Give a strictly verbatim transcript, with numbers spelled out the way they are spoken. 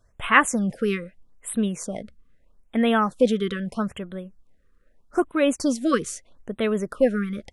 Passing queer, Smee said, and they all fidgeted uncomfortably. Hook raised his voice, but there was a quiver in it.